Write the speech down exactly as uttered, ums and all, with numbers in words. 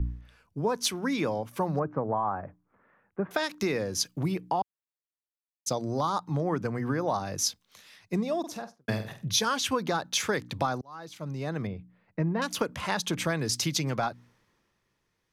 What's real from what's a lie? The fact is, we all a lot more than we realize. In the Old Testament, Joshua got tricked by lies from the enemy, and that's what Pastor Trent is teaching about